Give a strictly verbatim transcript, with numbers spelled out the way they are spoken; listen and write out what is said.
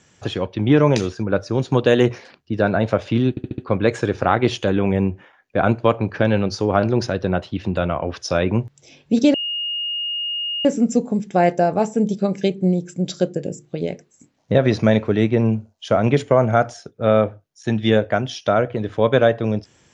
Optimierungen oder Simulationsmodelle, die dann einfach viel komplexere Fragestellungen beantworten können und so Handlungsalternativen dann aufzeigen. Wie geht es in Zukunft weiter? Was sind die konkreten nächsten Schritte des Projekts? Ja, wie es meine Kollegin schon angesprochen hat, äh, sind wir ganz stark in der Vorbereitung